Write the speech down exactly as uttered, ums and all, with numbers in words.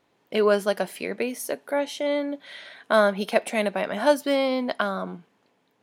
it was like a fear-based aggression. Um, he kept trying to bite my husband. Um,